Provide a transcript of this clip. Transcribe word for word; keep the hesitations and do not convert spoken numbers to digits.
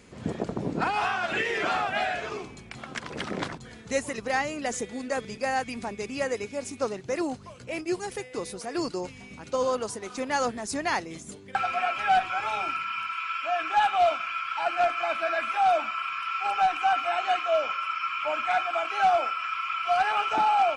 Desde el Braen, la segunda Brigada de Infantería del Ejército del Perú envió un afectuoso saludo a todos los seleccionados nacionales. La Cooperativa del Perú, le enviamos a nuestra selección un mensaje de aliento, porque este partido lo haremos todos.